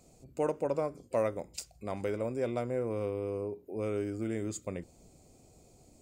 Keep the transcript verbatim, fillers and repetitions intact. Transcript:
போட போட தான் பழக்கம். நம்ம இதில் வந்து எல்லாமே ஒரு இதுலேயும் யூஸ் பண்ணி